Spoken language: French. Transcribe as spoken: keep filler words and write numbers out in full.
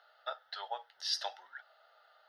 d'Europe d'Istanbul.